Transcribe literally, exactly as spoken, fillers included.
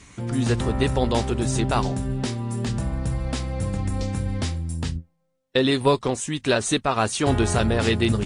plus être dépendante de ses parents. Elle évoque ensuite la séparation de sa mère et d'Henry.